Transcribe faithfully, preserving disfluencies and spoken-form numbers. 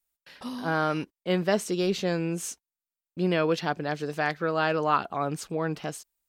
um, investigations, you know, which happened after the fact, relied a lot on sworn testimony